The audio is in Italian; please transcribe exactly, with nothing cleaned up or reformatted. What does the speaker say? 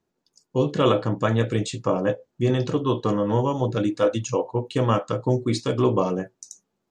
Oltre alla campagna principale, viene introdotta una nuova modalità di gioco chiamata Conquista Globale.